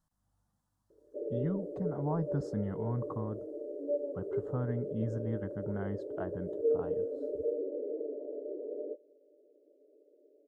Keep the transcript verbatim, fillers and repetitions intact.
You can avoid this in your own code by preferring easily recognized identifiers.